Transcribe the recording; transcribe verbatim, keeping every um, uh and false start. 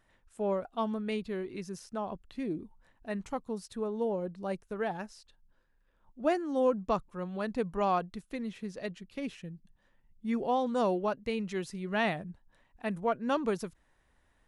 for alma mater is a snob too, and truckles to a lord like the rest. When Lord Buckram went abroad to finish his education, you all know what dangers he ran, and what numbers of